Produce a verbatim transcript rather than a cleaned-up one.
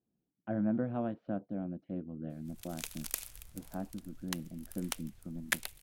I remember how I sat there on the table there in the blackness, with patches of green and crimson swimming